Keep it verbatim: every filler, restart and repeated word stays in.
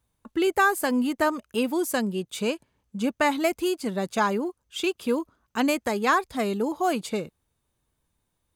કપ્લિતા સંગીતમ એવું સંગીત છે જે પહેલેથી જ રચાયું, શીખ્યું અને તૈયાર થયેલું હોય છે.